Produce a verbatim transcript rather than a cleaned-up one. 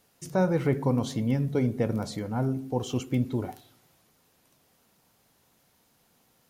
Artista de reconocimiento internacional por sus pinturas.